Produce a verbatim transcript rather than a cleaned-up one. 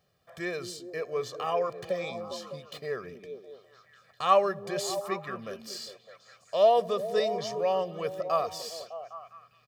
is, it was our pains he carried, our disfigurements, all the things wrong with us.